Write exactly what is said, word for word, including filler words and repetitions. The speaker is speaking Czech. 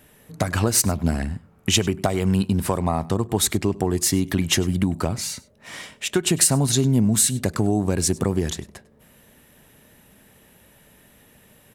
Takhle snadné, že by tajemný informátor poskytl policii klíčový důkaz? Štoček samozřejmě musí takovou verzi prověřit.